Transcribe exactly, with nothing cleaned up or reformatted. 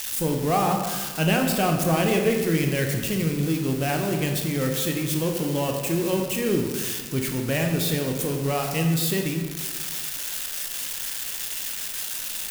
Foie Gras announced on Friday a victory in their continuing legal battle against New York City's local law two oh two, which will ban the sale of foie gras in the city.